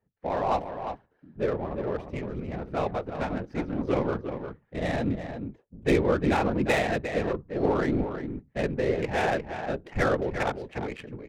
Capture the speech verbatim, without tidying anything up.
far off. They were one of the worst teams in the N F L by the time that season was over. And, and they were not only bad, they were boring, and they had a terrible cap situation.